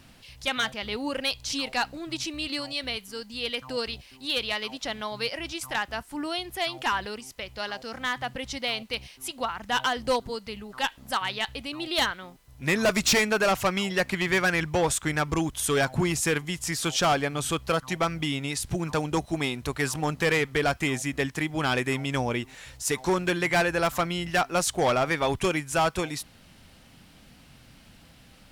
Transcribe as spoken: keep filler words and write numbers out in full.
Chiamati alle urne circa undici milioni e mezzo di elettori. Ieri alle diciannove registrata affluenza in calo rispetto alla tornata precedente. Si guarda al dopo De Luca, Zaia ed Emiliano. Nella vicenda della famiglia che viveva nel bosco in Abruzzo e a cui i servizi sociali hanno sottratto i bambini, spunta un documento che smonterebbe la tesi del Tribunale dei minori. Secondo il legale della famiglia, la scuola aveva autorizzato l'istruzione